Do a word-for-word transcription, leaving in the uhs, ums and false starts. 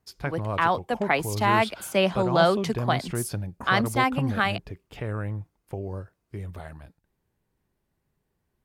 without the price tag, say hello to Quince. I'm sagging high to caring for the environment.